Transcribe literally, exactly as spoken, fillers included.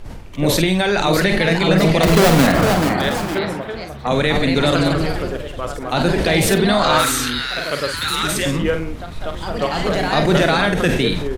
മുസ്ലിങ്ങൾ അവരുടെ കിടക്കിൽ നിന്ന് പുറത്തു വന്ന് അവരെ പിന്തുടർന്നു. അത് കൈസബിനോ അബു ജറാൻ അടുത്തെത്തി.